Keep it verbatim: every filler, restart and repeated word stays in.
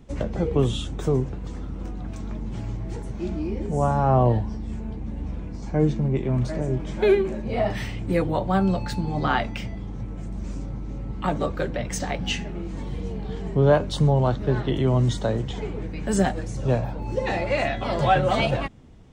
That purple's cool. It is. Wow. Harry's gonna get you on stage. Yeah. Yeah, what one looks more like I'd look good backstage. Well, that's more likely to get you on stage. Is it? Yeah. Yeah, yeah. Oh, I love it.